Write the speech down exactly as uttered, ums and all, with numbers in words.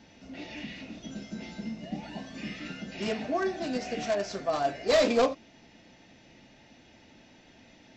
The important thing is to try to survive. Yeah, he